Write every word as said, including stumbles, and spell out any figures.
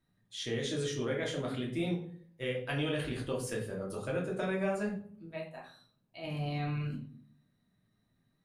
שיש איזשהו רגע שמחליטים, אני הולך לכתוב ספר. את זוכרת את הרגע הזה? בטח.